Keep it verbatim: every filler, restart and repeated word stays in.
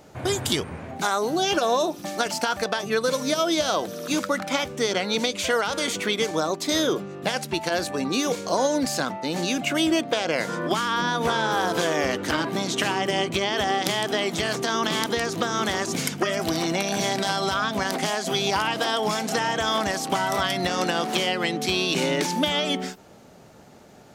Thank you. A little? Let's talk about your little yo-yo. You protect it and you make sure others treat it well, too. That's because when you own something, you treat it better. While other companies try to get ahead, they just don't have this bonus. We're winning in the long run because we are the ones that own us. While I know no guarantee is made,